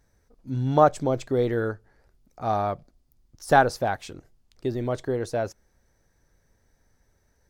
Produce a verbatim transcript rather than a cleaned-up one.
much, much greater uh, satisfaction. Gives me much greater satisfaction.